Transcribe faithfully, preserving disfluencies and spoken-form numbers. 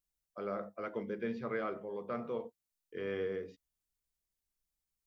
a la, a la competencia real. Por lo tanto, eh,